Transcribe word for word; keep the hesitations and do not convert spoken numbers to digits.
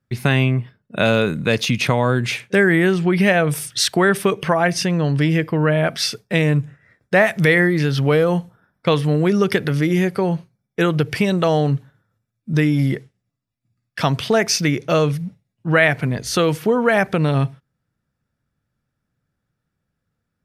everything uh, that you charge? There is. We have square foot pricing on vehicle wraps, and that varies as well, because when we look at the vehicle, it'll depend on the complexity of wrapping it. So if we're wrapping a